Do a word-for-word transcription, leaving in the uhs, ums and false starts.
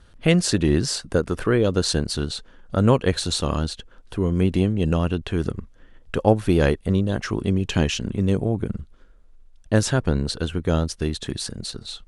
Hence it is that the three other senses are not exercised through a medium united to them, to obviate any natural immutation in their organ, as happens as regards these two senses.